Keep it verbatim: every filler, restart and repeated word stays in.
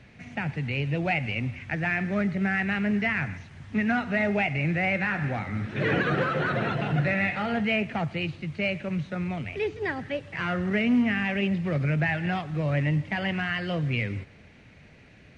Saturday, the wedding, as I'm going to my mum and dad's. Not their wedding, they've had one. The holiday cottage to take them some money. Listen, Alfie. I'll ring Irene's brother about not going and tell him I love you.